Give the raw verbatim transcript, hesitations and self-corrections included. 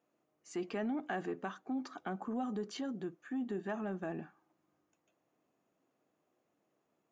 Ces canons avaient par contre un couloir de tir de plus de vers l'aval.